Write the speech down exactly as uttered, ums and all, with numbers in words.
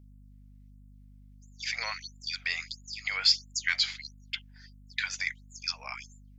Klingon is being continuously transformed because the Earth is alive.